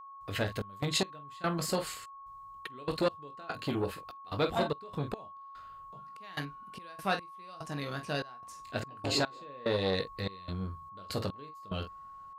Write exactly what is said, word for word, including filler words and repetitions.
ואתה מבין שגם שם בסוף לא בטוח באותה, כאילו הרבה פחות בטוח מפה. כן, כאילו איפה עדיף להיות, אני באמת לא יודעת. את מרגישה שבארצות הברית, זאת אומרת,